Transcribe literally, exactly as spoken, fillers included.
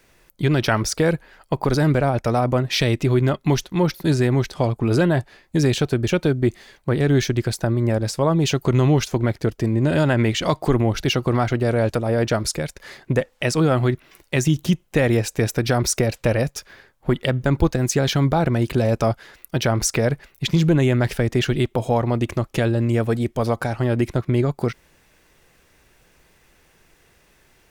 jön a jumpscare, akkor az ember általában sejti, hogy na most, most, ezért most halkul a zene, ezért stb. stb. Vagy erősödik, aztán mindjárt lesz valami, és akkor na most fog megtörténni, na ja, nem mégis, akkor most, és akkor másodjára eltalálja a jumpscare-t. De ez olyan, hogy ez így kiterjeszti ezt a jumpscare teret, hogy ebben potenciálisan bármelyik lehet a, a jumpscare, és nincs benne ilyen megfejtés, hogy épp a harmadiknak kell lennie, vagy épp az akárhanyadiknak még akkor.